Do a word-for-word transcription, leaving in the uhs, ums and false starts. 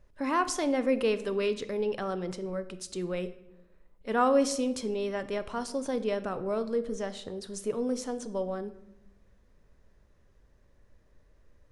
Perhaps I never gave the wage-earning element in work its due weight. It always seemed to me that the apostles' idea about worldly possessions was the only sensible one.